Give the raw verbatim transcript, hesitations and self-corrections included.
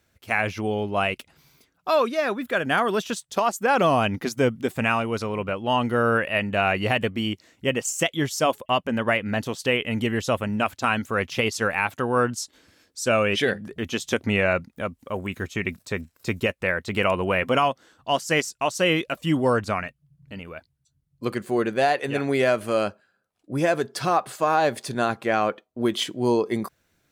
casual, like, oh, yeah, we've got an hour. Let's just toss that on, because the, the finale was a little bit longer, and uh, you had to be you had to set yourself up in the right mental state and give yourself enough time for a chaser afterwards. So it sure. it, it just took me a, a, a week or two to, to to get there, to get all the way. But I'll I'll say I'll say a few words on it anyway. Looking forward to that, and yeah. then we have uh, we have a top five to knock out, which will include